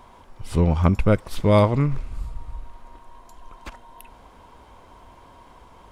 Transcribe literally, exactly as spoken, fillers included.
So, Handwerkswaren.